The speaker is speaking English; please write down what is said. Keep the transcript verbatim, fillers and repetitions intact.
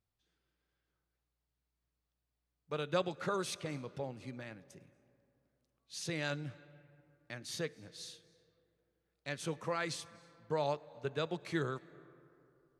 But a double curse came upon humanity, sin and sickness. And so Christ brought the double cure